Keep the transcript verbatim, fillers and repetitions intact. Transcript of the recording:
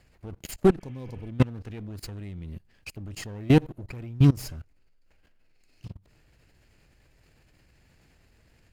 Вот сколько на это примерно требуется времени, чтобы человек укоренился?